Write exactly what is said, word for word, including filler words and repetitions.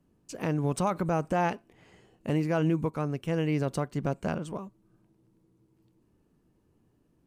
And we'll talk about that. And he's got a new book on the Kennedys. I'll talk to you about that as well.